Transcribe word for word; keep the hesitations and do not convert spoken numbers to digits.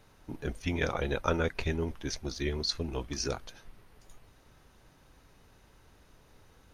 empfing er eine Anerkennung des Museums von Novi Sad.